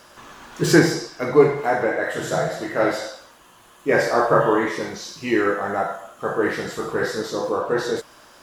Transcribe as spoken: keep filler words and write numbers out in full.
This is a good Advent exercise because, yes, our preparations here are not preparations for Christmas or for our Christmas.